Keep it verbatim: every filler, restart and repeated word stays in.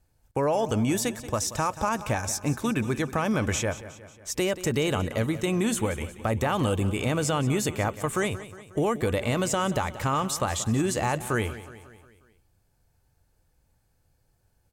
For all the music plus top podcasts included with your Prime membership. Stay up to date on everything newsworthy by downloading the Amazon Music app for free or go to amazon dot com slash news ad free.